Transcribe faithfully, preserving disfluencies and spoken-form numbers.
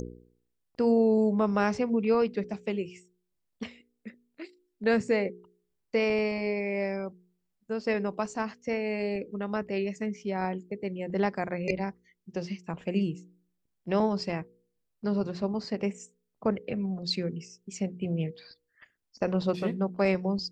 tu mamá se murió y tú estás feliz. No sé, te, no sé, no pasaste una materia esencial que tenías de la carrera, entonces estás feliz. No, o sea, nosotros somos seres con emociones y sentimientos. O sea, nosotros Sí, no podemos